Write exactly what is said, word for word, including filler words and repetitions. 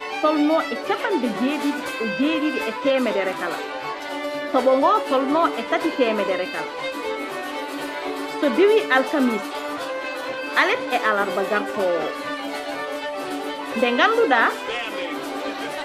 tolno e capanɗe jeeɗiɗi e jeeɗiɗi e temedere kala toɓo ngo tolno e tati temedere kala so diwi alkamis alet e alarba gartowo nde ganduɗa